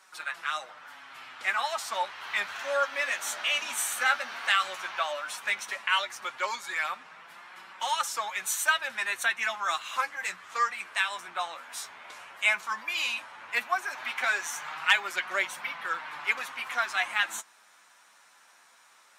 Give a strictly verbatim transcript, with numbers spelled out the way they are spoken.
in an hour. And also, in four minutes, eighty-seven thousand dollars thanks to Alex Madosium. Also, in seven minutes, I did over one hundred thirty thousand dollars. And for me, it wasn't because I was a great speaker. It was because I had